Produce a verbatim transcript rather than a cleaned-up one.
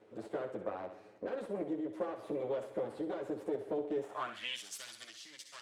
distracted by. And I just want to give you props from the West Coast. You guys have stayed focused on Jesus. That has been a huge part.